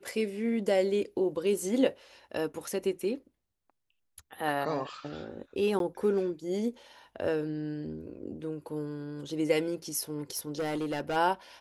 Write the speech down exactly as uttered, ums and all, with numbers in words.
prévu d'aller au Brésil euh, pour cet été euh, D'accord. euh, et en Colombie. Euh, donc on- j'ai des amis qui sont, qui sont déjà allés là-bas.